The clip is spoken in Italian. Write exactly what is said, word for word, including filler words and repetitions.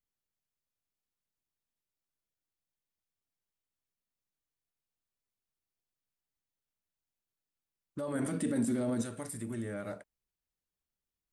No, ma infatti penso che la maggior parte di quelli era,